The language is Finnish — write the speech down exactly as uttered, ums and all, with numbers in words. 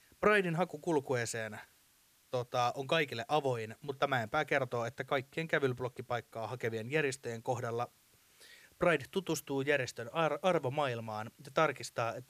Pridein haku kulkueeseen tota, on kaikille avoin, mutta Mäenpää kertoo, että kaikkien kävelyblokkipaikkaa hakevien järjestöjen kohdalla Pride tutustuu järjestön ar- arvomaailmaan ja tarkistaa, että